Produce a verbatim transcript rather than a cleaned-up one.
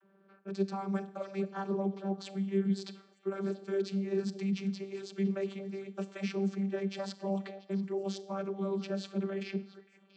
At a time when only analog clocks were used, for over thirty years D G T has been making the official FIDE chess clock, endorsed by the World Chess Federation.